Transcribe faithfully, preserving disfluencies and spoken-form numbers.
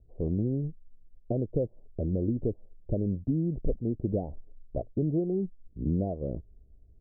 For me, Amycus and Meletus can indeed put me to death, but injure me? Never.